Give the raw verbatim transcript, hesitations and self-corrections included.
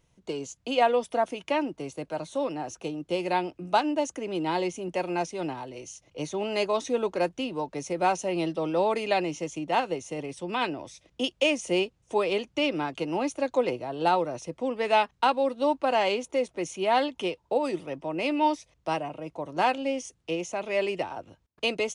y a los traficantes de personas que integran bandas criminales internacionales. Es un negocio lucrativo que se basa en el dolor y la necesidad de seres humanos, y ese fue el tema que nuestra colega Laura Sepúlveda abordó para este especial que hoy reponemos para recordarles esa realidad. Empezamos